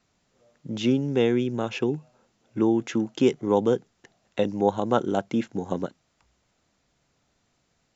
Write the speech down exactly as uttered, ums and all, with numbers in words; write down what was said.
Jean Mary Marshall Loh Choo Kiat Robert and Mohamed Latiff Mohamed